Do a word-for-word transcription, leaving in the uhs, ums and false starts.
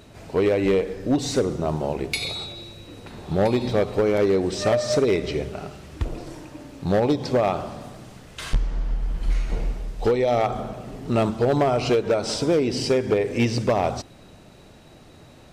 koja je usrdna molitva, molitva koja je usasređena, molitva koja nam pomaže da sve iz sebe izbaci,